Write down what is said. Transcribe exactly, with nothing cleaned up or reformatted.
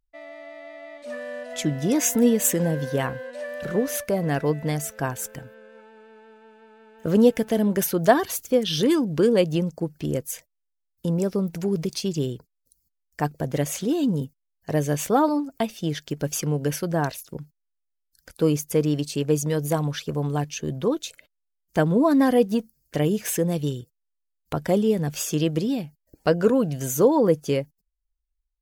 Чудесные сыновья. Русская народная сказка. В некотором государстве жил-был один купец. Имел он двух дочерей. Как подросли они, разослал он афишки по всему государству. Кто из царевичей возьмет замуж его младшую дочь, тому она родит троих сыновей. По колено в серебре, по грудь в золоте.